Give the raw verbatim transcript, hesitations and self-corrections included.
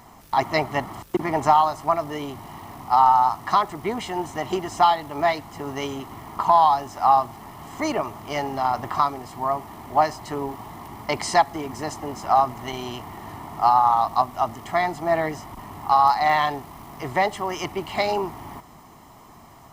I think that Felipe Gonzalez, one of the uh, contributions that he decided to make to the cause of freedom in uh, the communist world was to accept the existence of the, uh, of, of the transmitters, uh, and eventually it became